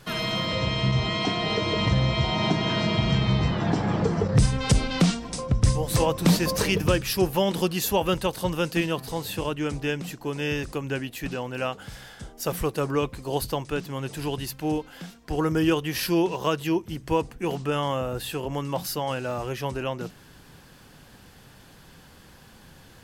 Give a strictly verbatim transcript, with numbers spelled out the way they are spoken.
Bonsoir à tous, c'est Street Vibe Show, vendredi soir vingt heures trente, vingt et une heures trente sur Radio M D M, tu connais, comme d'habitude, on est là, ça flotte à bloc, grosse tempête, mais on est toujours dispo pour le meilleur du show, radio hip-hop urbain euh, sur Mont-de-Marsan et la région des Landes.